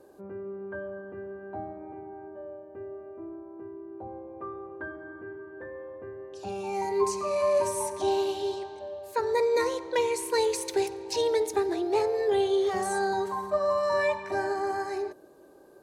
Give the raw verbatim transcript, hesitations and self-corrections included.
Can't escape from the nightmares laced with demons from my memories. How